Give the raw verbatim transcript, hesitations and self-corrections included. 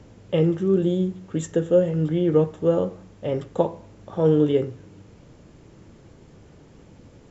Andrew Lee, Christopher Henry Rothwell and Kok Heng Leun